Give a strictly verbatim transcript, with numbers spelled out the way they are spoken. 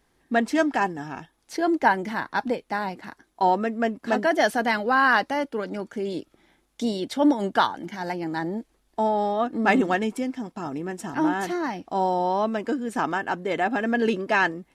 มันเชื่อมกันเหรอคะเชื่อมกันค่ะอัปเดตได้ค่ะอ๋อมันมันมันก็จะแสดงว่าได้ตรวจนิวเคลียร์กี่ชั่วโมงก่อนค่ะอะไรอย่างนั้นอ๋อหมายถึงว่าในเจี้ยนคังเป่านี่มันสามารถใช่อ๋อมันก็คือสามารถอัปเดตได้เพราะนั้นมันลิงก์กัน